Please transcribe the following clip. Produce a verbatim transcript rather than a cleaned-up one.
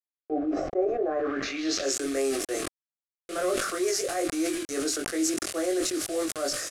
Will we stay united with Jesus as the main thing? No matter what crazy idea you give us or crazy plan that you form for us,